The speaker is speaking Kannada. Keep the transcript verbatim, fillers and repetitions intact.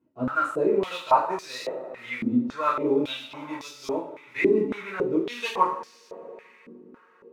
ಅದನ್ನ ಸರಿ ಮಾಡೋ ಸಾಧ್ಯತೆ ನೀವು ನಿಜವಾಗ್ಲೂ ನನ್ನ ಟಿವಿ ಬದಲು ಬೇರೆ ಟಿವಿನ ದುಡ್ಡಿಂದ ಕೊಟ್ಟು